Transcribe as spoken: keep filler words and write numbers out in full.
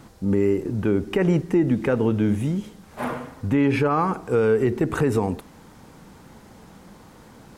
mais de qualité du cadre de vie déjà euh, était présente.